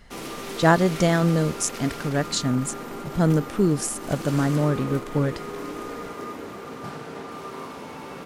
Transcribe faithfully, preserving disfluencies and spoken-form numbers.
jotted down notes and corrections upon the proofs of the Minority Report.